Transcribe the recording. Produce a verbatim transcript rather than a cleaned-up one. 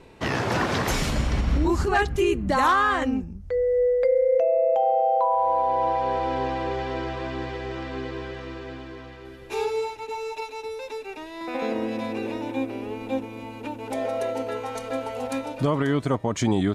Uchwyty Dan! Dobro jutro, počinje jutro.